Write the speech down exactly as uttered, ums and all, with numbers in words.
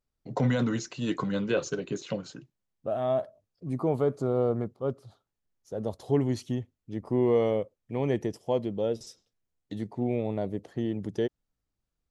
Combien de whisky et combien de bières, c'est la question aussi. Bah, du coup, en fait, euh, mes potes, ça adore trop le whisky. Du coup, euh, nous, on était trois de base. Et du coup, on avait pris une bouteille.